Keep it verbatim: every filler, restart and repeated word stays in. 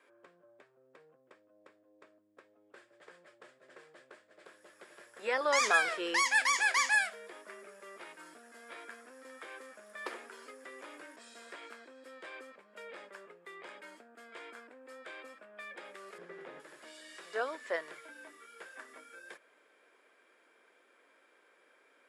Yellow monkey. Dolphin.